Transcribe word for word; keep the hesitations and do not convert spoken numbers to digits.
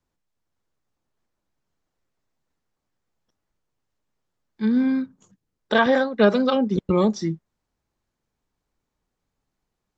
Hmm, terakhir aku datang soalnya dingin banget sih.